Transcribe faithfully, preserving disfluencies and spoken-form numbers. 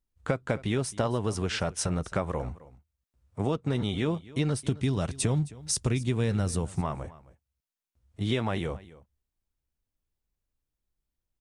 как копье стало возвышаться над ковром. Вот на нее и наступил Артем, спрыгивая на зов мамы. Е-мое!